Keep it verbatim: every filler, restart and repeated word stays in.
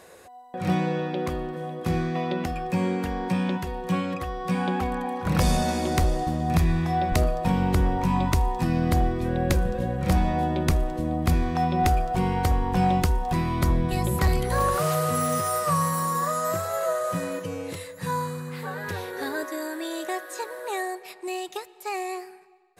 어둠이 갇히면 내 곁엔